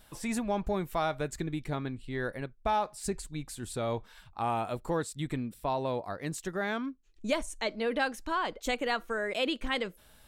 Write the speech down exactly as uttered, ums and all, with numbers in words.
Season one point five, that's going to be coming here in about six weeks or so. Uh, of course, you can follow our Instagram. Yes, at No Dogs Pod. Check it out for any kind of